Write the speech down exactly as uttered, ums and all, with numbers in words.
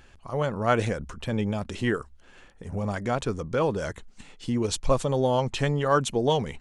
I went right ahead, pretending not to hear. And when I got to the bell deck, he was puffing along ten yards below me.